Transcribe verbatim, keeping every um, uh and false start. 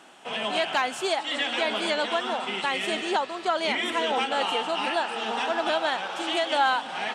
也感谢电视机前的观众，感谢李晓东教练参与我们的解说评论。观众朋友们，今天的